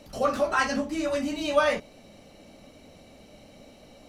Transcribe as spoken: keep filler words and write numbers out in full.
คนเขาตายกันทุกที่เว้นที่นี่เว้ย